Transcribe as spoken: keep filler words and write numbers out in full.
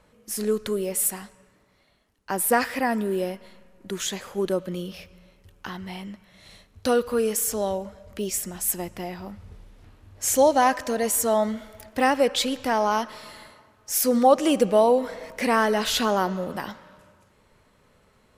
zľutuje sa a zachraňuje duše chudobných. Amen. Toľko je slov písma svätého. Slová, ktoré som práve čítala, sú modlitbou kráľa Šalamúna.